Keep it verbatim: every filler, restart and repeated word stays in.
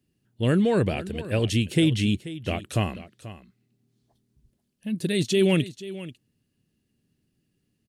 Learn more about them at L G K G dot com. And today's J one